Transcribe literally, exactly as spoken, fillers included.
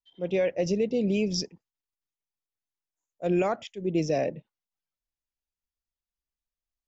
but your agility leaves a lot to be desired.